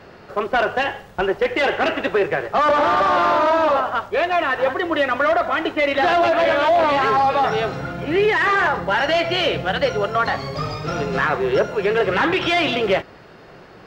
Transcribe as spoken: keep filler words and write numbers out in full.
சம்சாரத்தை அந்த செட்டியார் கடத்திட்டு போயிருக்காரு. ஏங்க அது எப்படி முடியும்? நம்மளோட பாண்டிச்சேரியில பரதேசி பரதேசி ஒன்னோட எங்களுக்கு நம்பிக்கையே இல்லைங்க.